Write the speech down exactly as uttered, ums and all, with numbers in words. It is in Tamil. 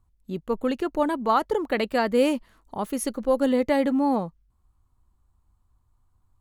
இப்ப குளிக்க போனா பாத்ரூம் கிடைக்காதே, ஆபீஸுக்கு போக லேட் ஆயிடுமோ?